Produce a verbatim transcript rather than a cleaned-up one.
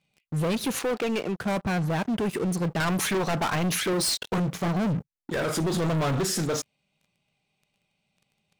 Welche Vorgänge im Körper werden durch unsere Darmflora beeinflusst und warum? Ja, dazu muss man noch mal ein bisschen was